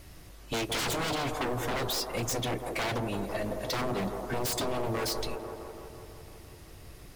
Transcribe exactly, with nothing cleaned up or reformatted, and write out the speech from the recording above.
He graduated from Phillips Exeter Academy and attended Princeton University.